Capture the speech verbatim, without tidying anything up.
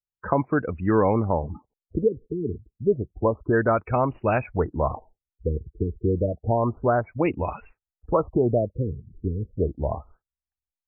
comfort of your own home. To get started, visit pluscare.com slash weight loss. That's pluscare.com slash weight loss. pluscare dot com slash weight loss.